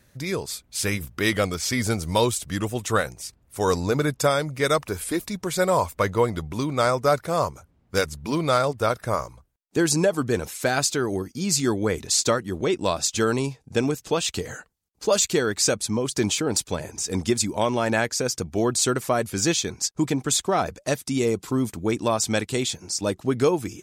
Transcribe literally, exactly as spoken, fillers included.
Deals. Save big on the season's most beautiful trends. For a limited time, get up to fifty percent off by going to Blue Nile dot com. That's Blue Nile dot com. There's never been a faster or easier way to start your weight loss journey than with PlushCare. PlushCare accepts most insurance plans and gives you online access to board-certified physicians who can prescribe F D A-approved weight loss medications like Wegovy